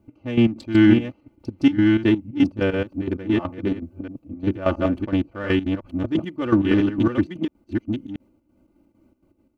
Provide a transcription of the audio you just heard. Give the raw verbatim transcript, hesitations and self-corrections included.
keen to to dig deep into B two B marketing in twenty twenty-three. I think you've got a really, really